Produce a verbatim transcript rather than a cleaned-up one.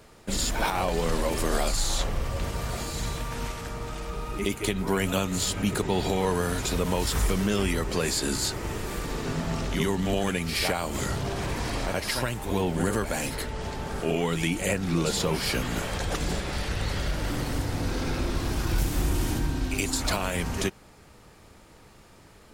Power over us. It can bring unspeakable horror to the most familiar places. Your morning shower, a tranquil riverbank, or the endless ocean. It's time to